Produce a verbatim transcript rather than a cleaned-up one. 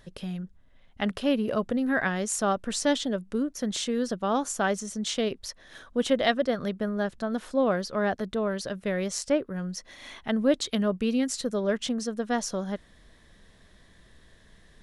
It came, and Katy, opening her eyes, saw a procession of boots and shoes of all sizes and shapes, which had evidently been left on the floors or at the doors of various staterooms, and which, in obedience to the lurchings of the vessel, had